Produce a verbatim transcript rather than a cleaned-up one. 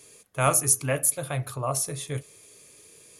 Das ist letztlich ein klassischer